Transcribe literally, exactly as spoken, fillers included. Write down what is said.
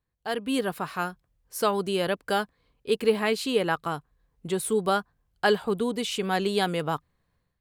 عربی رفحاء سعودی عرب کا ایک رہائشی علاقہ جو صوبہ الحدود الشمالیہ میں واقع